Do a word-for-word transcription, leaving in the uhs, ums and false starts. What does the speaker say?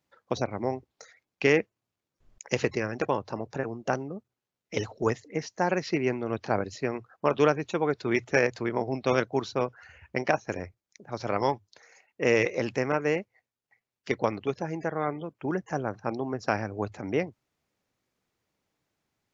José Ramón, que efectivamente cuando estamos preguntando, el juez está recibiendo nuestra versión. Bueno, tú lo has dicho porque estuviste, estuvimos juntos en el curso en Cáceres, José Ramón. Eh, el tema de que cuando tú estás interrogando, tú le estás lanzando un mensaje al juez también.